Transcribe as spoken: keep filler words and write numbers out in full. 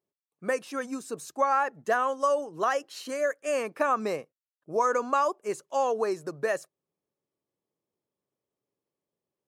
Make sure you subscribe, download, like, share, and comment. Word of mouth is always the best.